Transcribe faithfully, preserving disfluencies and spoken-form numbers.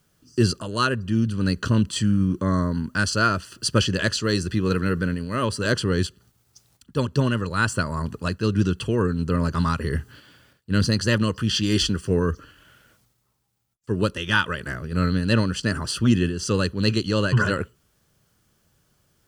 is a lot of dudes when they come to um, S F, especially the X-Rays, the people that have never been anywhere else, the X-Rays, don't don't ever last that long. Like they'll do the tour and they're like, I'm out of here. You know what I'm saying? Because they have no appreciation for for what they got right now. You know what I mean? They don't understand how sweet it is. So like when they get yelled at because right. they're